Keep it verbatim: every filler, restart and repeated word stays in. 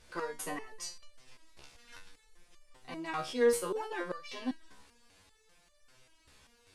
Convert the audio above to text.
cards in it. And now here's the leather version.